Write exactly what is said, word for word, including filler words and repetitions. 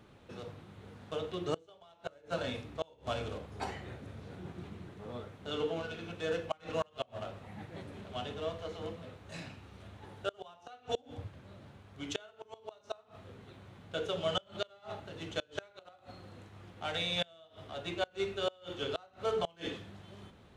परंतु धसा मार करायचा नाही तो माणिकराव तर लोक म्हणले की डायरेक्ट माणिकराव नका म्हणा माणिकराव तसं होत नाही तर वाचा खूप विचारपूर्वक वाचा त्याचं मनन करा त्याची चर्चा करा आणि अधिकाधिक जगातलं नॉलेज